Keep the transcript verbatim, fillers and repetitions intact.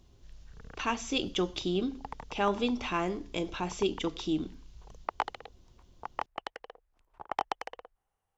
Parsick Joaquim, Kelvin Tan and Parsick Joaquim.